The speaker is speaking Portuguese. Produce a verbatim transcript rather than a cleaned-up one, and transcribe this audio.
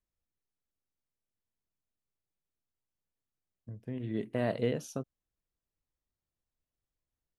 Entendi. É essa.